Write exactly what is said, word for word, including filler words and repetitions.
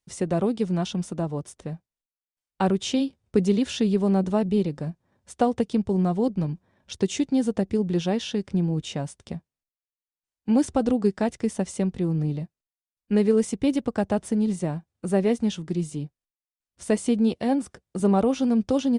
все дороги в нашем садоводстве. А ручей, поделивший его на два берега, стал таким полноводным, что чуть не затопил ближайшие к нему участки. Мы с подругой Катькой совсем приуныли. На велосипеде покататься нельзя, завязнешь в грязи. В соседний Энск замороженным тоже не